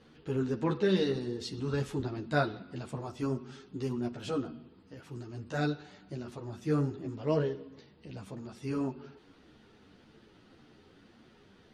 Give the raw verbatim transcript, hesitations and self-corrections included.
Pero el deporte, eh, sin duda, es fundamental en la formación de una persona. Es fundamental en la formación en valores, en la formación